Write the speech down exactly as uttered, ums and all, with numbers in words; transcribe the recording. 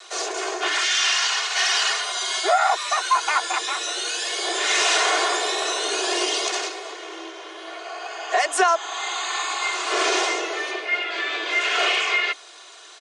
Heads up!